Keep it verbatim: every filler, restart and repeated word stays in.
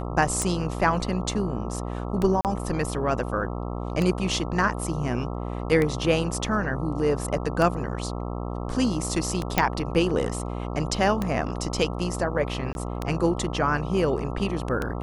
by seeing Fountain Tombs, who belongs to Mister Rutherford. And if you should not see him, there is James Turner, who lives at the Governor's. Please to see Captain Bayliss and tell him to take these directions and go to John Hill in Petersburg